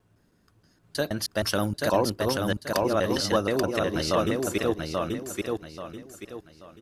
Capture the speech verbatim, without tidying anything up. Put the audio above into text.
Pensa un col, pensa un col, pensa un col, pensa un col,